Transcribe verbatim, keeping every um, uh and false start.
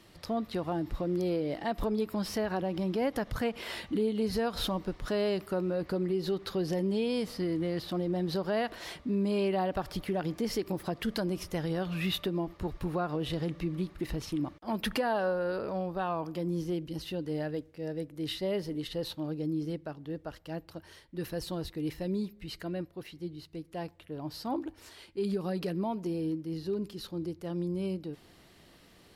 trente, il y aura un premier, un premier concert à la Guinguette. Après, les, les heures sont à peu près comme, comme les autres années, ce sont les mêmes horaires, mais la, la particularité, c'est qu'on fera tout en extérieur, justement, pour pouvoir gérer le public plus facilement. En tout cas, euh, on va organiser, bien sûr, des, avec, avec des chaises, et les chaises seront organisées par deux, par quatre, de façon à ce que les familles puissent quand même profiter du spectacle ensemble. Et il y aura également des, des zones qui seront déterminées de